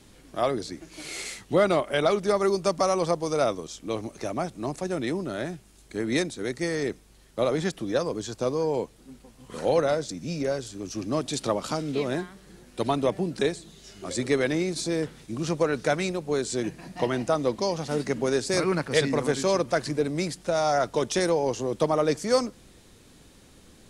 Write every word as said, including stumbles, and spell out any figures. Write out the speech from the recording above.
Claro que sí. Bueno, eh, la última pregunta para los apoderados. Los, que además no han fallado ni una, ¿eh? Qué bien, se ve que... Claro, habéis estudiado, habéis estado horas y días, con sus noches, trabajando, ¿eh? Tomando apuntes. Así que venís, eh, incluso por el camino, pues eh, comentando cosas, a ver qué puede ser. El profesor, taxidermista, cochero, os toma la lección